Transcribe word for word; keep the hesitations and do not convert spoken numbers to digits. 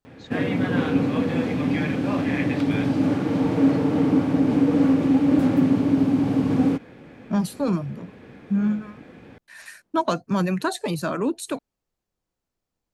スカイマナーの向上にご協力をお願いいたします。あ、そうなんだ。うん。なんか、まあでも確かにさ、ロッチとか